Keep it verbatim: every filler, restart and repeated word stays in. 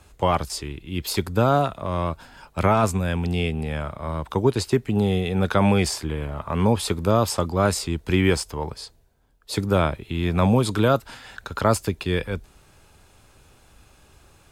партий, и всегда э, разное мнение, э, в какой-то степени инакомыслие, оно всегда в согласии приветствовалось. Всегда. И, на мой взгляд, как раз-таки это